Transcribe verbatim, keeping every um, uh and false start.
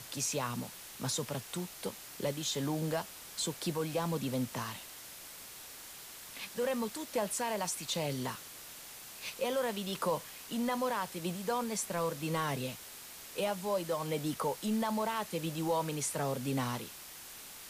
chi siamo, ma soprattutto la dice lunga su chi vogliamo diventare. Dovremmo tutti alzare l'asticella. E allora vi dico, innamoratevi di donne straordinarie. E a voi donne dico, innamoratevi di uomini straordinari.